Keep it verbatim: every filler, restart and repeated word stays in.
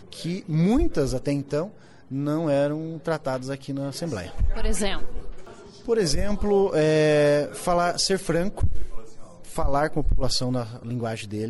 que muitas até então não eram tratadas aqui na Assembleia. Por exemplo? Por exemplo, é, falar, ser franco, falar com a população na linguagem dele.